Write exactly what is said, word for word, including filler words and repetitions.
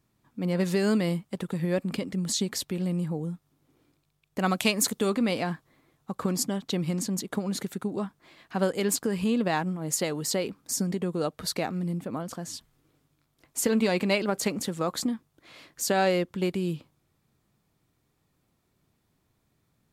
Men jeg vil vædde med, at du kan høre den kendte musik spille ind i hovedet. Den amerikanske dukkemager og kunstner Jim Hensons ikoniske figurer har været elsket i hele verden, og især U S A, siden de dukkede op på skærmen i nitten femoghalvtreds. Selvom de originalt var tænkt til voksne, så øh, blev de